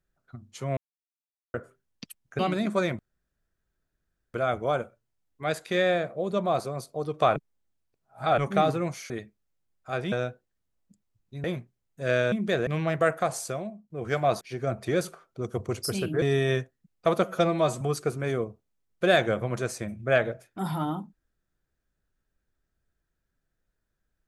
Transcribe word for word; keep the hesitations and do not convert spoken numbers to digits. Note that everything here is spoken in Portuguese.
Tinha um que o nome nem vou lembrar agora, mas que é ou do Amazonas ou do Pará. Ah, no caso Hum. era um chile. Ali é, em Belém, é, em Belém, numa embarcação no Rio Amazonas, gigantesco, pelo que eu pude Sim. perceber. E tava tocando umas músicas meio brega, vamos dizer assim, brega. Aham.